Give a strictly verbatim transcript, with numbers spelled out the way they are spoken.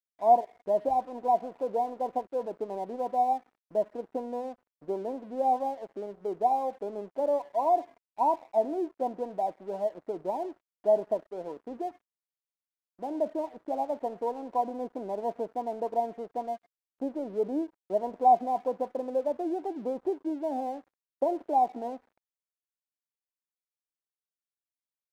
और कैसे आप इन क्लासेस को ज्वाइन कर सकते हो बच्चों, मैंने अभी बताया। डिस्क्रिप्शन में जो लिंक दिया हुआ है उस लिंक पे जाओ, पेमेंट करो और आप अर्ली चैंपियन बैच जो है उसे ज्वाइन कर सकते हो, ठीक है। देन बच्चों इसके अलावा control and coordination, nervous system, endocrine system है, ठीक है। ये भी इलेवेंथ क्लास में आपको चैप्टर मिलेगा। तो ये कुछ बेसिक चीजें हैं टेंथ क्लास में